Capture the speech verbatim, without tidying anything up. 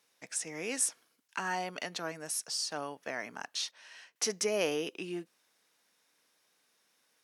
series. I'm enjoying this so very much. Today, you